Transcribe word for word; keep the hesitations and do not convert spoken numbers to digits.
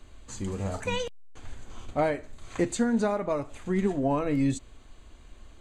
See what happens. Okay. All right. It turns out about a three to one. I used